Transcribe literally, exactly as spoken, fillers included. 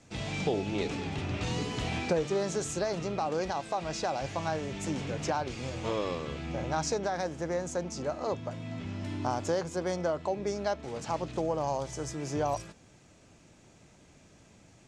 后面。对，这边是史莱已经把罗琳塔放了下来，放在自己的家里面。嗯。对，那现在开始这边升级了二本，啊，这这边的工兵应该补的差不多了哦，这是不是要？